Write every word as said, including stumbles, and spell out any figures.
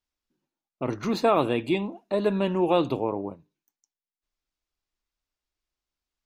Rjut-aɣ daki alamma nuɣal-d ɣur-wen.